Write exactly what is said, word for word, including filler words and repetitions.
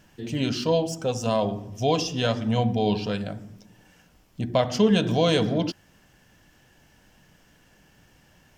які ішоў, сказаў: «Вось ягнё Божае». І пачулі двое вучняў